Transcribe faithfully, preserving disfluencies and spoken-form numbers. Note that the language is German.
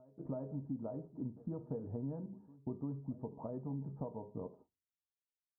Bleiben sie leicht im Tierfell hängen, wodurch die Verbreitung gefördert wird.